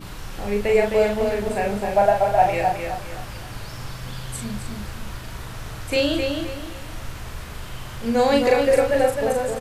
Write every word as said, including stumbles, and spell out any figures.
Ahorita ya podemos regresar un poco a la paternidad. Sí, sí. Sí, sí. No, y creo que son de las cosas